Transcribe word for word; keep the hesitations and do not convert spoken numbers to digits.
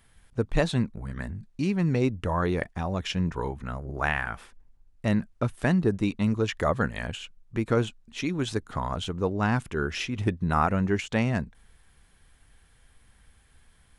The peasant women even made Darya Alexandrovna laugh and offended the English governess because she was the cause of the laughter she did not understand.